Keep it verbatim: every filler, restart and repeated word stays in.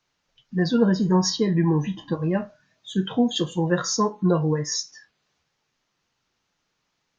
La zone résidentielle du mont Victoria se trouve sur son versant nord-ouest.